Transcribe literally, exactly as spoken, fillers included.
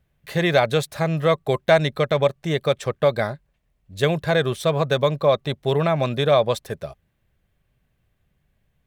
ଖେରୀ ରାଜସ୍ଥାନର କୋଟା ନିକଟବର୍ତ୍ତୀ ଏକ ଛୋଟ ଗାଁ, ଯେଉଁଠାରେ ଋଷଭଦେବଙ୍କ ଅତି ପୁରୁଣା ମନ୍ଦିର ଅବସ୍ଥିତ ।